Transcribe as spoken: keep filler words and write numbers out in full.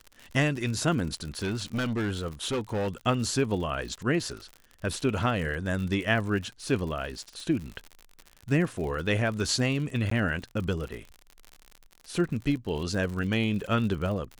And in some instances, members of so-called uncivilized races have stood higher than the average civilized student. Therefore, they have the same inherent ability. Certain peoples have remained undeveloped